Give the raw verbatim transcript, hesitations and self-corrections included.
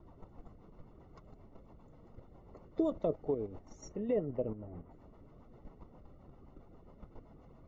Кто такой Слендермен?